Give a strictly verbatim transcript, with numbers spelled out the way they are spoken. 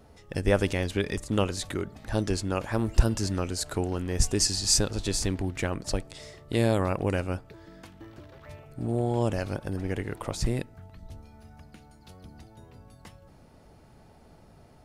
uh, the other games, but it's not as good. Hunter's not Hunter's not as cool in this. This is just such a simple jump. It's like, yeah, alright, whatever. Whatever. And then we got to go across here.